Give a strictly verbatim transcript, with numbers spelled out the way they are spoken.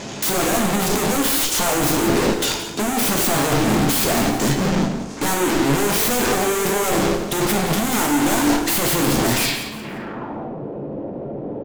Sonra yüzde beş faizliydi. Bunu tasarruf yükseltti. Yani resmen olayı döküldüğü anda şaşırdılar.